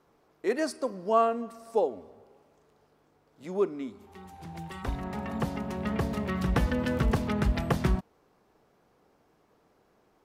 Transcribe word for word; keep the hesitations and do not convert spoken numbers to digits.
It is the one phone you will need.